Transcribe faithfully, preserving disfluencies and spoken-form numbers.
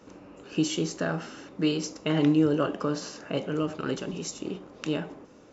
history stuff based and I knew a lot cause I had a lot of knowledge on history ya